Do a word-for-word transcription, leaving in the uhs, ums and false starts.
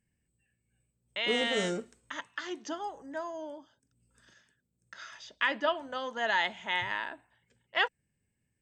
And mm-hmm. I, I don't know. Gosh, I don't know that I have.